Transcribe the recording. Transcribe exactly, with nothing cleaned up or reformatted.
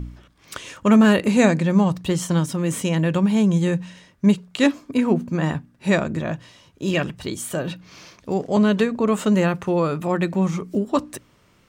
Och de här högre matpriserna som vi ser nu, de hänger ju mycket ihop med högre elpriser. Och, och när du går och funderar på var det går åt